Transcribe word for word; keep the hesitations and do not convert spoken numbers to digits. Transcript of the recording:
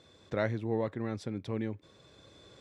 Trajes were walking around San Antonio.